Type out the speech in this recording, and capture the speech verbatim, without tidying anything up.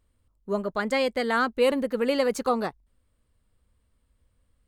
உங்க பஞ்சாயத்தெல்லாம் பேருந்துக்கு வெளில வெச்சுக்கோங்க.